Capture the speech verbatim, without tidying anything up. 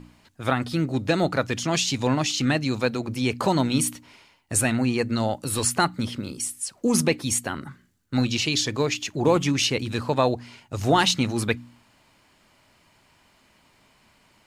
W rankingu demokratyczności i wolności mediów według The Economist zajmuje jedno z ostatnich miejsc. Uzbekistan. Mój dzisiejszy gość urodził się i wychował właśnie w Uzbekistanie.